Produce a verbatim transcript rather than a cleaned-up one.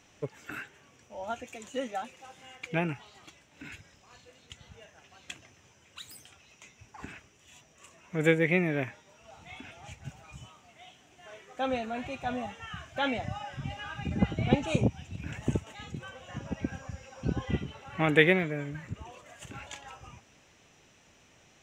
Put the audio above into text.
वहाँ पे कैसे जा ना उधर देखे नहीं रहा। Come here, monkey. Come here. Come here, monkey. हाँ देखे नहीं रहा।